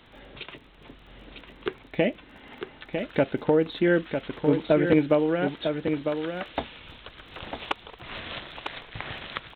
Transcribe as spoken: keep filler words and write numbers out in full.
Okay. Okay. Got the cords here. Got the cords. Everything here. is bubble wrapped. Everything is bubble wrapped.